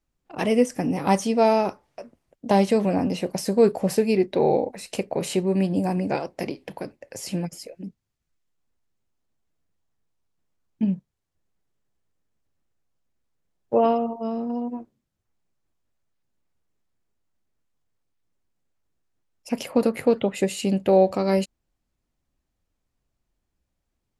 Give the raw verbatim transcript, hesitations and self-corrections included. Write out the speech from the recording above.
あれですかね、味は大丈夫なんでしょうか？すごい濃すぎると結構渋み、苦みがあったりとかしますよね。うん。わー、先ほど京都出身とお伺いし